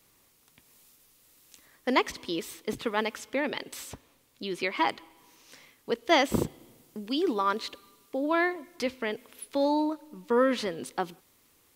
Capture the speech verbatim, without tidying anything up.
The next piece is to run experiments. Use your head. With this, we launched four different full versions of